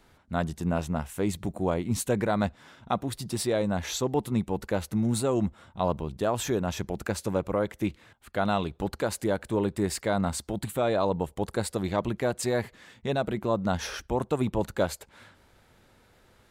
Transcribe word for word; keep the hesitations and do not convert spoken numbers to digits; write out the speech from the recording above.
Nájdete nás na Facebooku aj Instagrame a pustite si aj náš sobotný podcast Múzeum alebo ďalšie naše podcastové projekty v kanáli Podcasty Aktuality bodka es ká na Spotify alebo v podcastových aplikáciách je napríklad náš športový podcast